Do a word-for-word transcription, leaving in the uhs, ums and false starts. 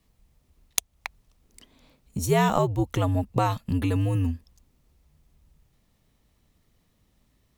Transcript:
Zia obuk lamukba nglemunu.